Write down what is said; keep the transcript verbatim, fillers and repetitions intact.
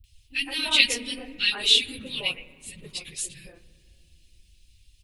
And now, gentlemen, I wish you good morning, said Monte Cristo.